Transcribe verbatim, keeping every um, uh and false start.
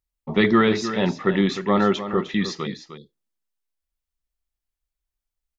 vigorous and produce runners profusely.